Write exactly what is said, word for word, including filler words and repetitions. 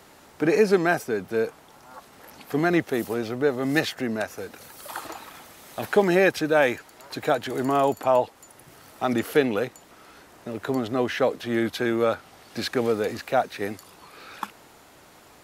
But it is a method that, for many people, is a bit of a mystery method. I've come here today to catch up with my old pal, Andy Finley. It'll come as no shock to you to uh, discover that he's catching.